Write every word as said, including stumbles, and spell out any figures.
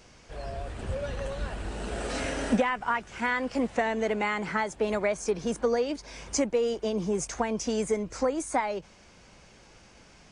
Gav, I can confirm that a man has been arrested. He's believed to be in his twenties, and police say